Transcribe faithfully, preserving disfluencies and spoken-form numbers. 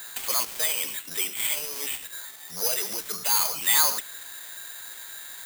But I'm saying they changed what it was about. Now